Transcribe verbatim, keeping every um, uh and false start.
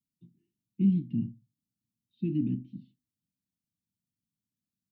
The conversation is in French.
Hésita, se débattit.